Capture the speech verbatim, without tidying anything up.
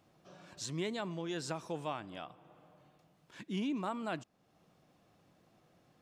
Zmieniam moje zachowania i mam nadzieję,